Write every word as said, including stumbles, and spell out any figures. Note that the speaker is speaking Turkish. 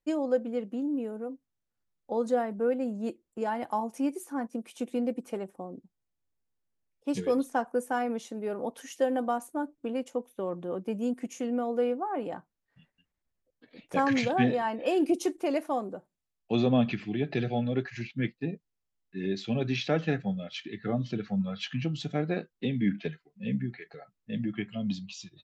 Ne olabilir bilmiyorum. Olcay böyle ye- yani altı yedi santim küçüklüğünde bir telefon. Keşke onu Evet. saklasaymışım diyorum. O tuşlarına basmak bile çok zordu. O dediğin küçülme olayı var ya. Ya Tam da küçültme, yani en küçük telefondu. o zamanki furya telefonları küçültmekti. Ee, sonra dijital telefonlar çıktı. Ekranlı telefonlar çıkınca bu sefer de en büyük telefon, en büyük ekran. En büyük ekran bizimkisi.